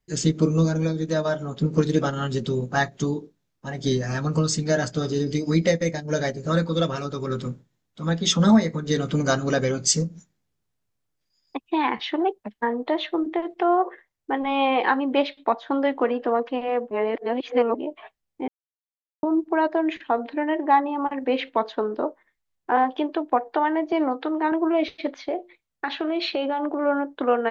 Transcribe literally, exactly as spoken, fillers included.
তো সেই পুরোনো গানগুলো যদি আবার নতুন করে যদি বানানো যেত, বা একটু মানে কি এমন কোনো সিঙ্গার আসতো যে যদি ওই টাইপের গানগুলো গাইতো, তাহলে কতটা ভালো হতো বলো তো। তোমার কি শোনা হয় এখন যে নতুন গানগুলা বেরোচ্ছে? হ্যাঁ, আসলে গানটা শুনতে তো মানে আমি বেশ পছন্দই করি, তোমাকে বলে নতুন পুরাতন সব ধরনের গানই আমার বেশ পছন্দ। আহ, কিন্তু বর্তমানে যে নতুন গানগুলো এসেছে আসলে সেই গানগুলোর তুলনায়